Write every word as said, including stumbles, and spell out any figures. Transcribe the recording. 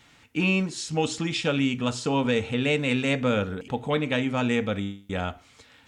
In smo slišali glasove Helene Leber, pokojnega Iva Leberja,